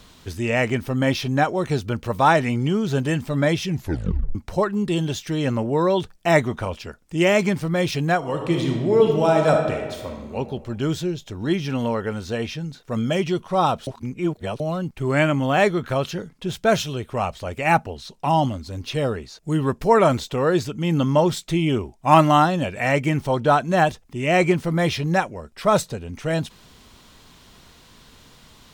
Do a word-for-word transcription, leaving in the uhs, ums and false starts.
As the Ag Information Network has been providing news and information for an important industry in the world, agriculture. The Ag Information Network gives you worldwide updates from local producers to regional organizations, from major crops, corn to animal agriculture to specialty crops like apples, almonds, and cherries. We report on stories that mean the most to you. Online at ag info dot net, the Ag Information Network, trusted and transparent.